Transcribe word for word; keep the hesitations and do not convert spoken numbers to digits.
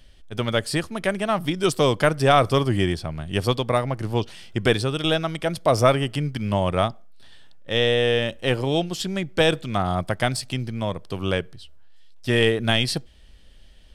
Εν τω μεταξύ, έχουμε κάνει και ένα βίντεο στο CarGR, τώρα το γυρίσαμε. Γι' αυτό το πράγμα ακριβώς. Οι περισσότεροι λένε να μην κάνεις παζάρια εκείνη την ώρα. Ε, εγώ όμως είμαι υπέρ του να τα κάνεις εκείνη την ώρα που το βλέπεις. Και να είσαι